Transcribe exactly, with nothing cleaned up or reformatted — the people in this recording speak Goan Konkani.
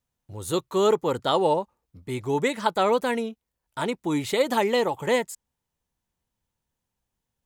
म्हजो कर परतावो बेगोबेग हाताळ्ळो तांणी आनी पयशेय धाडले रोखडेच.